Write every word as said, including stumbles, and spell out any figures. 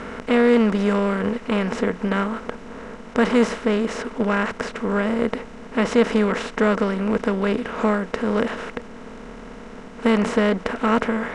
Arinbjorn answered not, but his face waxed red, as if he were struggling with a weight hard to lift. Then said to Otter,